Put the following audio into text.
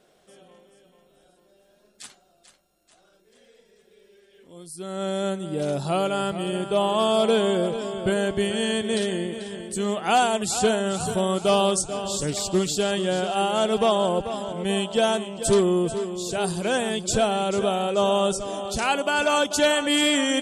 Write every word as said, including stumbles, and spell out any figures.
حسین یه حرمی داره ببینی تو عرش خداست، شش گوشه ارباب میگن تو شهر کربلاست. کربلا که میری